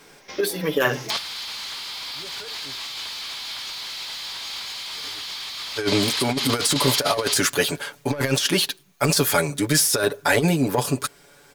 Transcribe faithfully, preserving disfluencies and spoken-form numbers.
Grüß dich, Michael. Ähm, um über Zukunft der Arbeit zu sprechen. Um mal ganz schlicht anzufangen. Du bist seit einigen Wochen